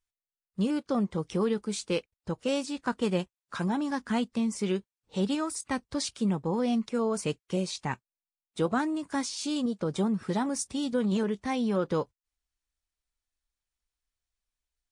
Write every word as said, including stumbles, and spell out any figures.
ニュートンと協力して時計仕掛けで鏡が回転するヘリオスタット式の望遠鏡を設計した。ジョバンニ・カッシーニとジョン・フラムスティードによる太陽と